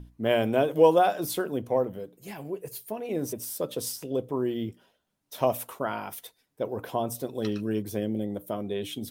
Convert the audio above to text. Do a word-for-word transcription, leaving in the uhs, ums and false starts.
Man, that well, that is certainly part of it. Yeah, it's funny is it's such a slippery, tough craft that we're constantly re-examining the foundations